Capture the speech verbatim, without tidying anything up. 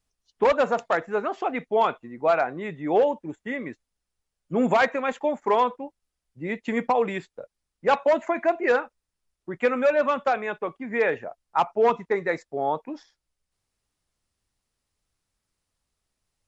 todas as partidas, não só de Ponte, de Guarani, de outros times, não vai ter mais confronto de time paulista. E a Ponte foi campeã, porque no meu levantamento aqui, veja, a Ponte tem dez pontos,